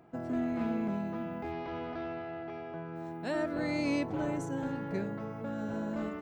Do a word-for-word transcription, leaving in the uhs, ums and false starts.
Every place I go